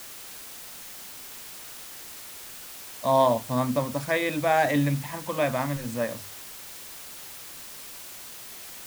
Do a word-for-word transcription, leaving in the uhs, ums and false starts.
اه، فانت متخيل بقى الامتحان كله هيبقى عامل ازاي اصلا.